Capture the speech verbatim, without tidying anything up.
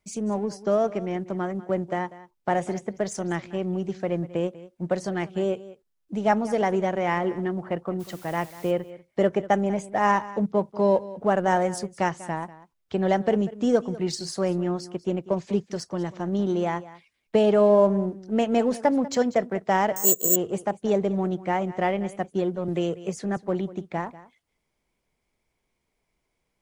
Muchísimo gusto que me hayan tomado en cuenta para hacer este personaje muy diferente, un personaje, digamos, de la vida real, una mujer con mucho carácter, pero que también está un poco guardada en su casa, que no le han permitido cumplir sus sueños, que tiene conflictos con la familia, pero me, me gusta mucho interpretar eh, eh, esta piel de Mónica, entrar en esta piel donde es una política